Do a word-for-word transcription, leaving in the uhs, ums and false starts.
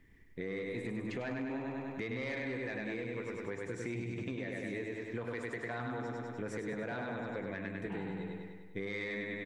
Eh, es de mucho ánimo, de nervio también, por supuesto, sí, y así es, lo festejamos, lo celebramos permanentemente. Eh,